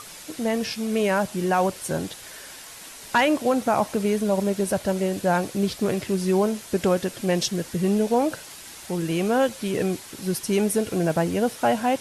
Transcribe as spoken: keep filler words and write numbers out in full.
Menschen mehr, die laut sind. Ein Grund war auch gewesen, warum wir gesagt haben, wir sagen, nicht nur Inklusion bedeutet Menschen mit Behinderung, Probleme, die im System sind und in der Barrierefreiheit,